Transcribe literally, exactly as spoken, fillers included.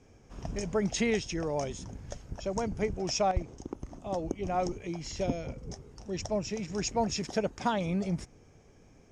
It'll bring tears to your eyes. So when people say, oh, you know, he's uh, responsive, he's responsive to the pain in